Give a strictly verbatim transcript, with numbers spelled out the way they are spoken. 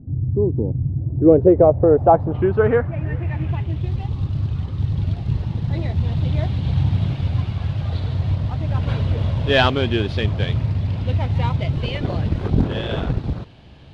Cool, cool. You want to take off her socks and shoes right here? Yeah, you want to take off your socks and shoes then? Right here. You want to sit here? I'll take off my shoes. Yeah, I'm going to do the same thing. Look how soft that sand was. Yeah.